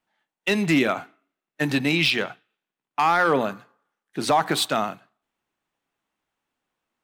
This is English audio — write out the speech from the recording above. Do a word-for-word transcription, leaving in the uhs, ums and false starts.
India, Indonesia, Ireland, Kazakhstan,